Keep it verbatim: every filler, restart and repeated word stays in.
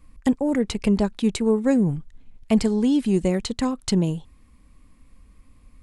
an order to conduct you to a room and to leave you there to talk to me.